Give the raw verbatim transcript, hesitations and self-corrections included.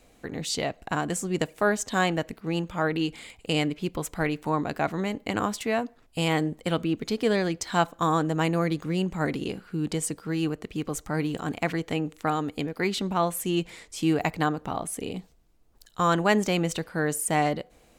partnership. Uh, this will be the first time that the Green Party and the People's Party form a government in Austria. And it'll be particularly tough on the minority Green Party, who disagree with the People's Party on everything from immigration policy to economic policy. On Wednesday, Mister Kurz said,